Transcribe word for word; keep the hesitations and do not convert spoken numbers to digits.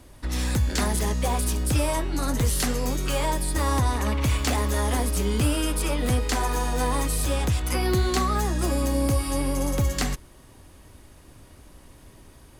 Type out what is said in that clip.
На запястье демон рисует знак. Я на разделительной полосе. Ты мой луч.